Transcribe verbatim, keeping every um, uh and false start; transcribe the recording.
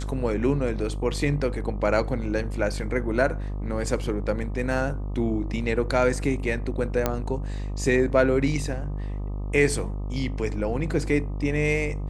como del uno, del dos por ciento, que comparado con la inflación regular no es absolutamente nada. Tu dinero cada vez que queda en tu cuenta de banco se desvaloriza. Eso, y pues lo único es que tiene